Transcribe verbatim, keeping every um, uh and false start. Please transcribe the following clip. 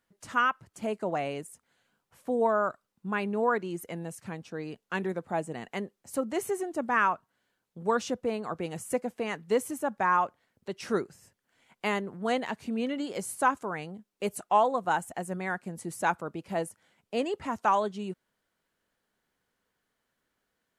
top takeaways for minorities in this country under the president. And so this isn't about worshiping or being a sycophant. This is about the truth. And when a community is suffering, it's all of us as Americans who suffer, because any pathology